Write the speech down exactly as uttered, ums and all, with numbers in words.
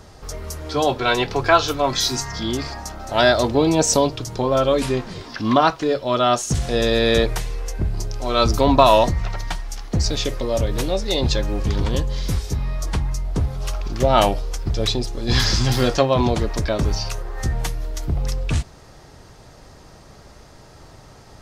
Dobra, nie pokażę wam wszystkich, ale ogólnie są tu polaroidy maty oraz yy, oraz Gombao. W sensie polaroidy, no zdjęcia głównie, nie? Wow, to się nie spodziewałem. Dobra, to wam mogę pokazać.